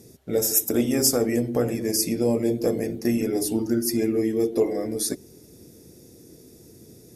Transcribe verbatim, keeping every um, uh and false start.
Las estrellas habían palidecido lentamente y el azul del cielo iba tornándose gris.